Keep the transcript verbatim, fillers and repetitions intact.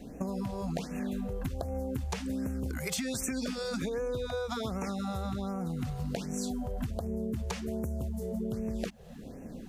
reaches to the heavens.